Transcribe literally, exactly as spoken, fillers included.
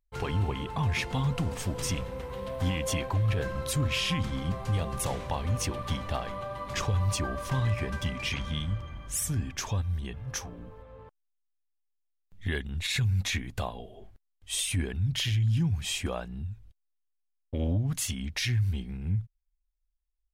北纬二十八度附近，业界公认最适宜酿造白酒地带，川酒发源地之一，四川绵竹。人生之道，玄之又玄，无极之名，